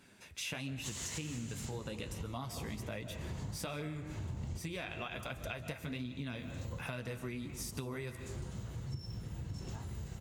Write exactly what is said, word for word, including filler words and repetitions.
change the team before they get to the mastering stage. So, so yeah, like I've, I've definitely, you know, heard every story of